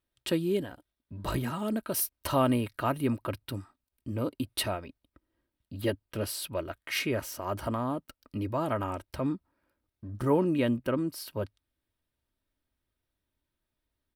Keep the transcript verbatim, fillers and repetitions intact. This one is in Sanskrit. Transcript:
चयेन भयानकस्थाने कार्यं कर्तुं न इच्छामि, यत्र स्वलक्ष्यसाधनात् निवारणार्थं ड्रोण्यन्त्रं स्व